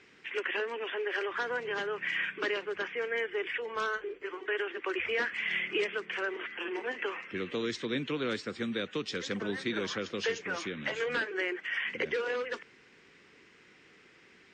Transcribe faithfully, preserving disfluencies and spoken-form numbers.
Lo que sabemos, nos han desalojado, han llegado varias dotaciones del SUMA, de bomberos, de policía, y es lo que sabemos por el momento. Pero todo esto dentro de la estación de Atocha se han producido esas dos explosiones. En un andén. Yo he oído